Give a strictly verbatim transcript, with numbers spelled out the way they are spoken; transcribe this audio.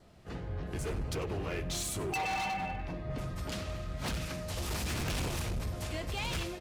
is a double-edged sword. Good game!